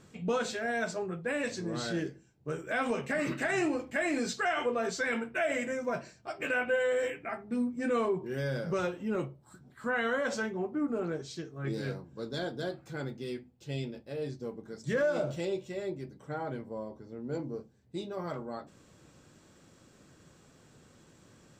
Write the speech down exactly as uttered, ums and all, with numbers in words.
bust your ass on the dancing and right. shit. But that's what Kane, Kane, was, Kane and Scrap was like Sam and Dave. They was like, I get out there, I can do, you know. Yeah. But, you know, Crayon Ass ain't gonna do none of that shit like yeah, that. Yeah, but that that kind of gave Kane the edge, though, because yeah. Kane, Kane can get the crowd involved, because remember, he know how to rock.